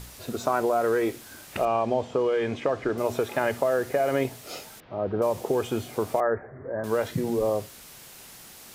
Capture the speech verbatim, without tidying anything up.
Assigned Ladder eight. Uh, I'm also an instructor at Middlesex County Fire Academy. Uh, develop courses for fire and rescue uh,